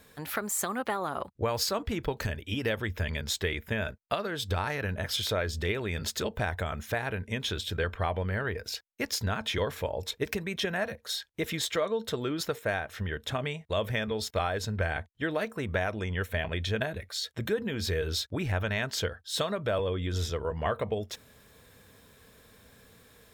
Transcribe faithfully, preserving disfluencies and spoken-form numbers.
From Sono Bello. While some people can eat everything and stay thin, others diet and exercise daily and still pack on fat and inches to their problem areas. It's not your fault. It can be genetics. If you struggle to lose the fat from your tummy, love handles, thighs, and back, you're likely battling your family genetics. The good news is we have an answer. Sono Bello uses a remarkable t-